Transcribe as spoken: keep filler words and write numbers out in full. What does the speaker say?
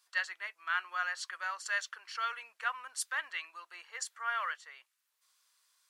Designate Manuel Esquivel says controlling government spending will be his priority.